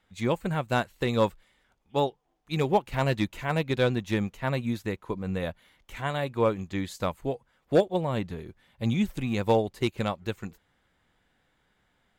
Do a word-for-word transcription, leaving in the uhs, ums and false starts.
you often have that thing of, well, you know, what can I do? Can I go down the gym? Can I use the equipment there? Can I go out and do stuff? What what will I do? And you three have all taken up different